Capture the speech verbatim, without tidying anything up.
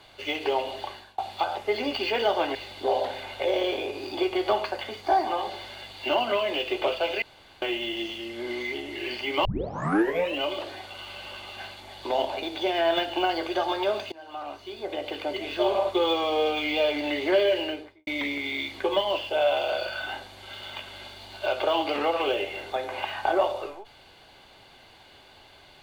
Donc, c'est lui qui jouait de l'harmonie. Bon, et il était donc sacristain, non? Non, non, il n'était pas sacristain. Il dimanche, harmonium. Bon, et bien maintenant, il n'y a plus d'harmonium finalement aussi. Il y a bien quelqu'un qui joue. Donc, euh, il y a une jeune qui commence à, à prendre l'orlet. Oui. Alors,